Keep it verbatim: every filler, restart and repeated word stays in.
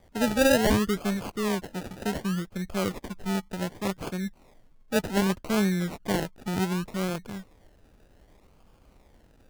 It is very language and spirit of a person who composed to commit the reflection, which when it came was death, and even terrible.